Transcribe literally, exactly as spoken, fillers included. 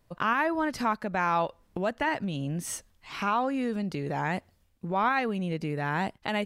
I want to talk about what that means, how you even do that, why we need to do that. And I